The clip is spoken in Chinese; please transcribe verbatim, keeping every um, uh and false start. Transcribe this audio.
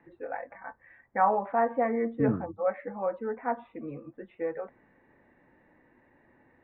日剧来看，然后我发现日剧很多时候就是它取名字取的都